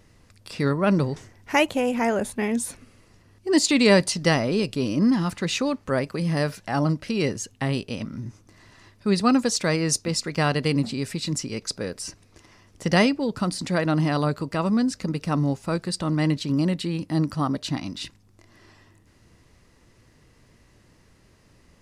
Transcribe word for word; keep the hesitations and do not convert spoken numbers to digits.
Kira Rundle. Hi, Kay. Hi, listeners. In the studio today, again, after a short break, we have Alan Peers, A M, who is one of Australia's best-regarded energy efficiency experts. Today, we'll concentrate on how local governments can become more focused on managing energy and climate change.